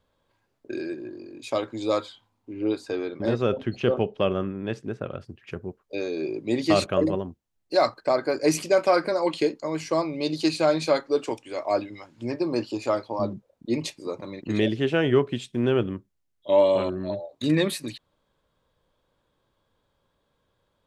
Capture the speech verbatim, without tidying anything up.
Ee, şarkıcıları severim. En Mesela Türkçe son poplardan ne, ne seversin Türkçe pop? e, Melike Tarkan Şahin. falan mı? Yok, Tarkan. Eskiden Tarkan'a okey ama şu an Melike Şahin'in şarkıları çok güzel, albümü. Dinledin mi Melike Şahin son albüm? Yeni çıktı zaten Melike Şahin. Melike Şahin yok, hiç dinlemedim Aa, albümünü. dinlemişsindir.